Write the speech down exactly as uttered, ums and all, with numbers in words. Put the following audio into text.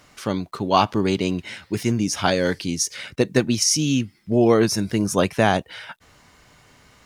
from cooperating within these hierarchies, that, that we see wars and things like that.